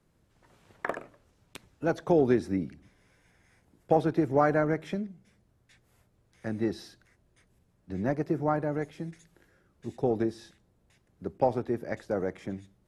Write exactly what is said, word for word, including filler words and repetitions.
let's call this the positive y direction, and this the negative y direction. We'll call this the positive x direction